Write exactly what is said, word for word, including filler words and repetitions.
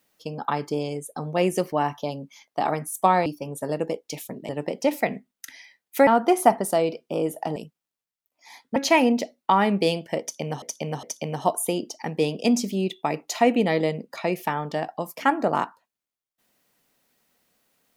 ideas and ways of working that are inspiring things a little bit different, a little bit different. For now, this episode is a Now, change, I'm being put in the in the in the hot seat and being interviewed by Toby Nolan, co-founder of Candle App.